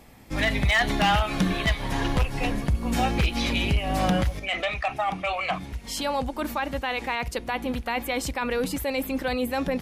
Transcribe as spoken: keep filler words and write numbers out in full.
Bună dimineața! Bine, mă bucur că sunt cu voi și uh, ne bem cafea împreună. Și eu mă bucur foarte tare că ai acceptat invitația și că am reușit să ne sincronizăm pentru